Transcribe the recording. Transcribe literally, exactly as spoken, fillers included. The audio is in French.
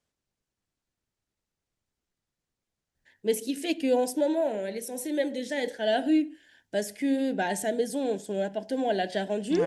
Mais ce qui fait qu'en ce moment, elle est censée même déjà être à la rue parce que bah, sa maison, son appartement, elle l'a déjà rendu. Ouais.